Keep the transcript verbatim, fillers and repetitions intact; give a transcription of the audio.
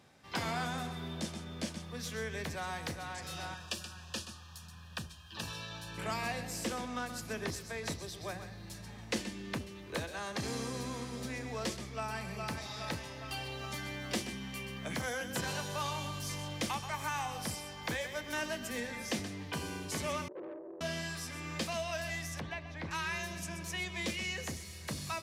I was really dying, dying, dying. Cried so much that his face was wet. Then I knew he was lying. I heard telephones, opera house, favorite melodies. So boys and boys, electric irons and T Vs.